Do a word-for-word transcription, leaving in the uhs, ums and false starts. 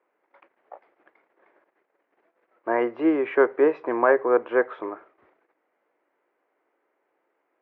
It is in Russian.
Найди еще песни Майкла Джексона.